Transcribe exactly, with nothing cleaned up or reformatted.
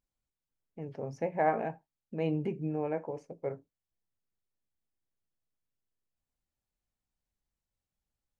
Entonces ah, me indignó la cosa, pero